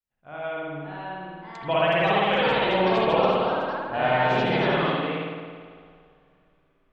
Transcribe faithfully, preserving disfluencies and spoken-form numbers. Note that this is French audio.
Um, bon, la question est